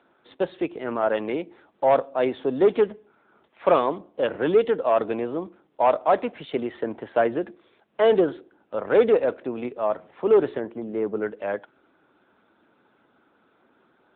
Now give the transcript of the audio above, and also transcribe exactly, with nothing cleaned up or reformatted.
specific mRNA are isolated from a related organism or artificially synthesized and is radioactively or fluorescently labeled at